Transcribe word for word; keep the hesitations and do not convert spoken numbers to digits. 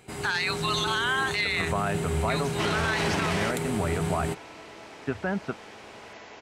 Tá, eu vou lá, é... Provide the vital American way of life. Defensive